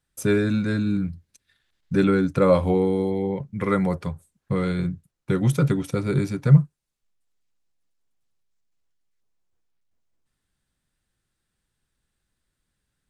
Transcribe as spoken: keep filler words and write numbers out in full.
Del, del, de lo del trabajo remoto. Eh, ¿Te gusta? ¿Te gusta ese, ese tema?